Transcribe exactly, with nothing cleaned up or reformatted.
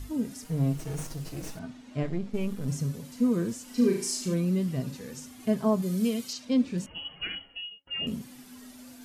Cool experiences to choose from. Everything from simple tours to extreme adventures, and all the niche interests.